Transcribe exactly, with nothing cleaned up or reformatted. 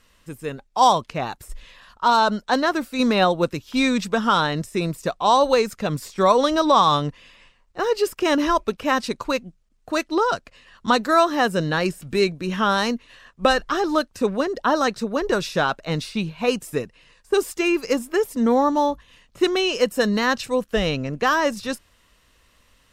It's in all caps. Um, another female with a huge behind seems to always come strolling along, and I just can't help but catch a quick, quick look. My girl has a nice big behind, but I look to win- I like to window shop, and she hates it. So, Steve, is this normal? To me, it's a natural thing, and guys just